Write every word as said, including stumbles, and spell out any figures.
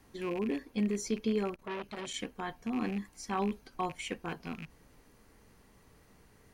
Road in the city of Greater Shepparton, south of Shepparton.